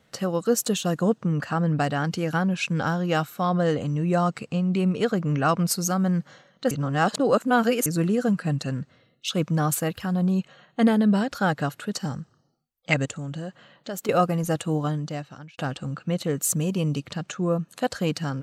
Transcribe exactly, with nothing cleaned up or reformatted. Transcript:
terroristischer Gruppen kamen bei der anti-iranischen Aria-Formel in New York in dem irrigen Glauben zusammen, dass sie Nonachno isolieren könnten, schrieb Nasser Kanani in einem Beitrag auf Twitter. Er betonte, dass die Organisatoren der Veranstaltung mittels Mediendiktatur Vertretern